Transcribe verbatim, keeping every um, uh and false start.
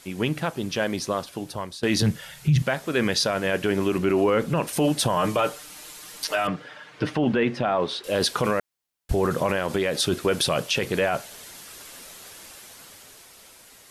Wing Cup in Jamie's last full-time season. He's back with M S R now doing a little bit of work, not full-time, but um, the full details, as Connor reported on our V eight Sleuth website. Check it out.